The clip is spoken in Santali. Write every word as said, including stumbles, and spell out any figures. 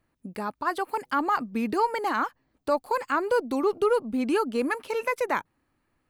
ᱜᱟᱯᱟ ᱡᱚᱠᱷᱚᱱ ᱟᱢᱟᱜ ᱵᱤᱰᱟᱹᱣ ᱢᱮᱱᱟᱜᱼᱟ ᱛᱚᱠᱷᱚᱱ ᱟᱢ ᱫᱚ ᱫᱩᱲᱩᱵ ᱫᱩᱲᱩᱵ ᱵᱷᱤᱰᱤᱭᱳ ᱜᱮᱢᱮᱢ ᱠᱷᱮᱞᱮᱫᱟ ᱪᱮᱫᱟᱜ ?